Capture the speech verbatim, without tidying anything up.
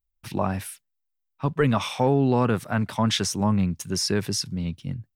of life helped bring a whole lot of unconscious longing to the surface of me again.